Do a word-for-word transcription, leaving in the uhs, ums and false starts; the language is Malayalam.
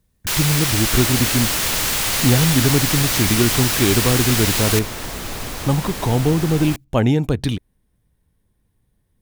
ചുറ്റുമുള്ള ഭൂപ്രകൃതിക്കും ഞാൻ വിലമതിക്കുന്ന ചെടികൾക്കും കേടുപാടുകൾ വരുത്താതെ നമുക്ക് കോമ്പൗണ്ട് മതിൽ പണിയാൻ പറ്റില്ലേ?